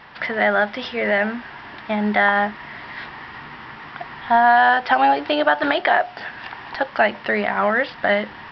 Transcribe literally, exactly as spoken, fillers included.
because I love to hear them. And uh, uh, tell me what you think about the makeup. It took like three hours, but